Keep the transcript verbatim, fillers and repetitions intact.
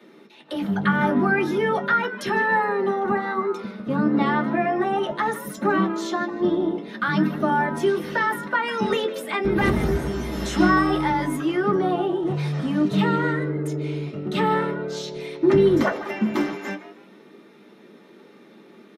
If I were you, I'd turn around. You'll never lay a scratch on me. I'm far too fast by leaps and bounds. Try as you may, you can't catch me.